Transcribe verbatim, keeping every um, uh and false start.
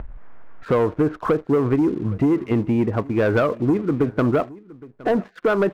So if this quick little video did indeed help you guys out, leave it a big thumbs up and subscribe my